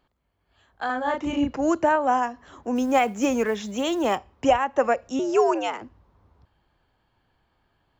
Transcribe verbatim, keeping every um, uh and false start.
Она перепутала. У меня день рождения пятого июня.